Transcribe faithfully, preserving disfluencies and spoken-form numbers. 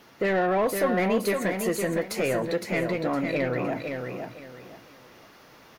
There are also there are many also differences many in the tail depending, depending on area. On area.